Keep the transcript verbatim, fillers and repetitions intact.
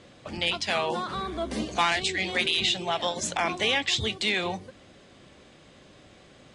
NATO monitoring radiation levels. Um, they actually do